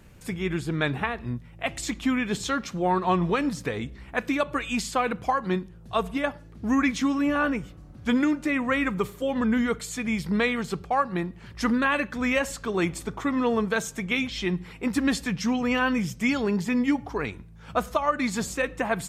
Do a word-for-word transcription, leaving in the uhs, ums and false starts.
Investigators in Manhattan executed a search warrant on Wednesday at the Upper East Side apartment of, yeah, Rudy Giuliani. The noonday raid of the former New York City's mayor's apartment dramatically escalates the criminal investigation into Mister Giuliani's dealings in Ukraine. Authorities are said to have